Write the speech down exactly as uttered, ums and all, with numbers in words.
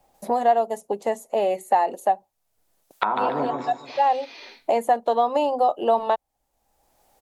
Es muy raro que escuches eh, salsa. Y Ah, en la no, no. capital, en Santo Domingo, lo más